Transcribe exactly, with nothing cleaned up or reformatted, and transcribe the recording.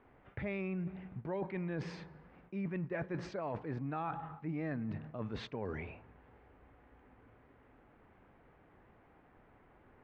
pain, brokenness, even death itself is not the end of the story.